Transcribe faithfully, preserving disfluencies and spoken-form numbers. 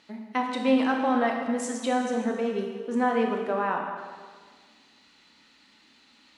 After being up all night with Missus Jones and her baby, was not able to go out.